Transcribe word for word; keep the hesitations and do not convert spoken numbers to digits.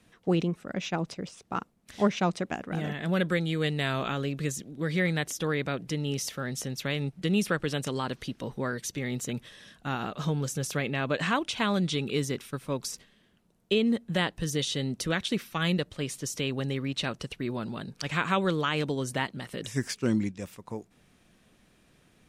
waiting for a shelter spot. Or shelter bed, rather. Yeah, I want to bring you in now, Ali, because we're hearing that story about Denise, for instance, right? And Denise represents a lot of people who are experiencing uh, homelessness right now. But how challenging is it for folks in that position to actually find a place to stay when they reach out to three one one? Like, how, how reliable is that method? It's extremely difficult.